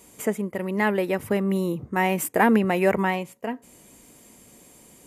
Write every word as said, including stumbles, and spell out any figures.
Es interminable, ella fue mi maestra, mi mayor maestra.